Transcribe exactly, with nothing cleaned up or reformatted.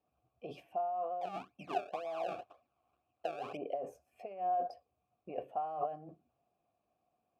Ich fahre, du fährst, sie, es fährt, wir fahren.